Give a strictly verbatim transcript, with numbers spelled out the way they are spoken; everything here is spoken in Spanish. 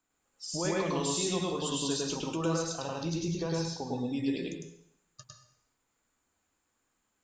Fue conocido por sus estructuras artísticas con vidrio.